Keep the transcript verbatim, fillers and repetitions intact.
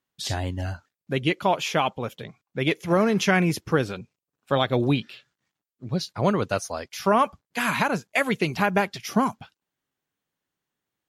China. They get caught shoplifting. They get thrown in Chinese prison for like a week. What's, I wonder what that's like. Trump? God, how does everything tie back to Trump?